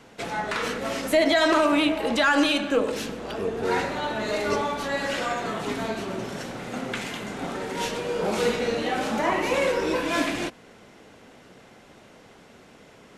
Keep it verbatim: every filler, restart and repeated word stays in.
Se llama Janito. Okay.